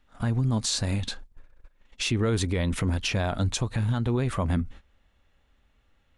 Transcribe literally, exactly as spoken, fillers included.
I will not say it." She rose again from her chair and took her hand away from him.